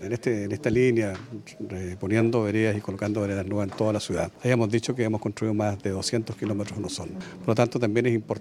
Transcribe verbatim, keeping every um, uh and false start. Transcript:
En, este, en esta línea, reponiendo veredas y colocando veredas nuevas en toda la ciudad. Habíamos dicho que hemos construido más de doscientos kilómetros no son. Por lo tanto, también es importante